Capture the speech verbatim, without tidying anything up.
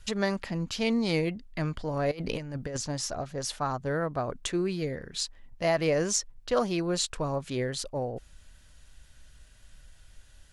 Benjamin continued employed in the business of his father about two years, that is, till he was twelve years old.